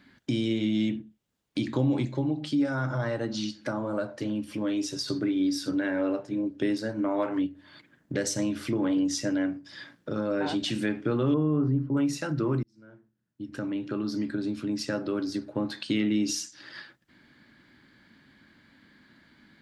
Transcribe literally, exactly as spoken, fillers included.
E, e, como, e como que a, a era digital ela tem influência sobre isso, né? Ela tem um peso enorme dessa influência, né? Uh, a gente vê pelos influenciadores, né? E também pelos micro-influenciadores e o quanto que eles